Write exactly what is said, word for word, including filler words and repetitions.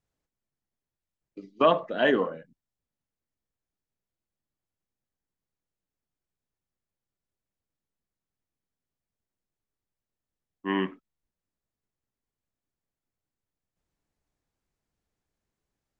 بالظبط ايوه يعني. مم.